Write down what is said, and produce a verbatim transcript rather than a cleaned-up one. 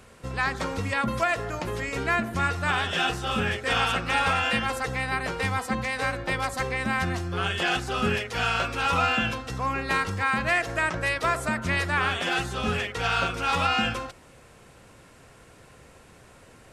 La lluvia fue tu final fatal. Payaso de te carnaval. Vas a quedar, te vas a quedar, te vas a quedar, te vas a quedar. Payaso de carnaval. Con la careta te vas a quedar. Payaso de carnaval.